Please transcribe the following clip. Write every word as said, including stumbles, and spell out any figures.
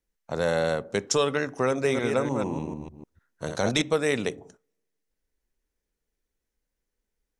அதை பெற்றோர்கள் குழந்தைகளிடம் கண்டிப்பதே இல்லை.